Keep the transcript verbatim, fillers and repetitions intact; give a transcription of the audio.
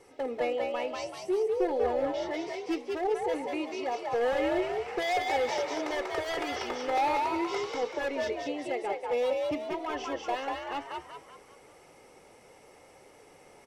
Também mais cinco lanchas que vão servir de apoio, todas com motores novos, motores de quinze H P, que vão ajudar a